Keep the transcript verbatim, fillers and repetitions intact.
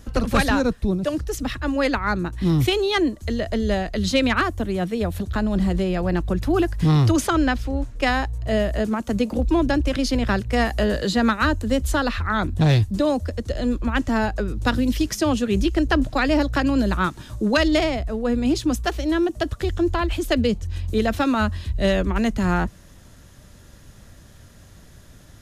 التصوير التونسي. دونك تصبح اموال عامه. مم. ثانيا الجامعات الرياضيه وفي القانون هذايا وانا قلته لك تصنف ك معناتها دي جروبمون دانتيغي جينيرال كجماعات ذات صالح عام. أي. دونك معناتها باغ اون فيكسيون جوريديك نطبقوا عليها القانون العام ولا ماهيش مستثنى من التدقيق نتاع الحسابات. الى فما معناتها